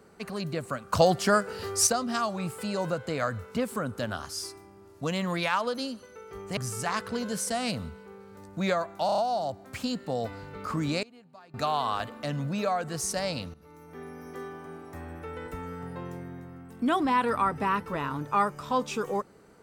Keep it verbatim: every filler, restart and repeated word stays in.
different culture, somehow we feel that they are different than us, when in reality, they're exactly the same. We are all people created by God, and we are the same. No matter our background, our culture, or